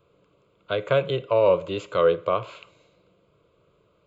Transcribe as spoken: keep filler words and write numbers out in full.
I can't eat all of this Curry Puff